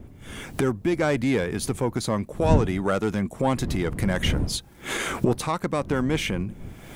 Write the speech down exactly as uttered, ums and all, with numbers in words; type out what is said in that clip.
Their big idea is to focus on quality rather than quantity of connections. We'll talk about their mission